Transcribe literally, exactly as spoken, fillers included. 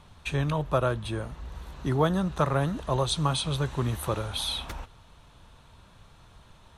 creixent al paratge i guanyen terreny a les masses de coníferes.